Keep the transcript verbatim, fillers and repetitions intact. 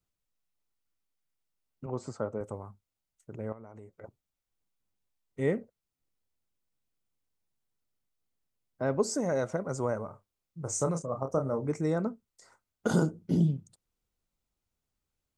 بص صيدلية طبعا، اللي يعلى عليه فاهم. ايه. آه، بص هي فاهم اذواق بقى. بس انا صراحة لو جيت لي انا